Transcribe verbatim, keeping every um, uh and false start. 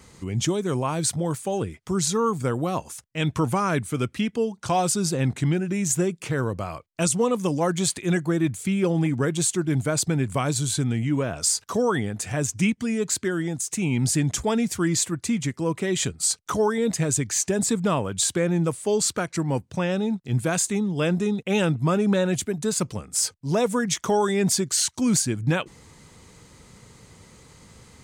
to enjoy their lives more fully, preserve their wealth, and provide for the people, causes, and communities they care about. As one of the largest integrated fee-only registered investment advisors in the U S, Corient has deeply experienced teams in twenty-three strategic locations. Corient has extensive knowledge spanning the full spectrum of planning, investing, lending, and money management disciplines. Leverage Corient's exclusive network.